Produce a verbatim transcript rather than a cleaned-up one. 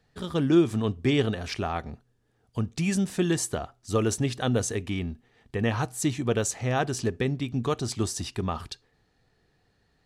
mehrere Löwen und Bären erschlagen. Und diesem Philister soll es nicht anders ergehen, denn er hat sich über das Heer des lebendigen Gottes lustig gemacht.